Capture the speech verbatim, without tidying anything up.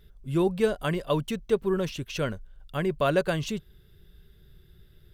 योग्य आणि औचित्यपूर्ण शिक्षण आणि पालकांशी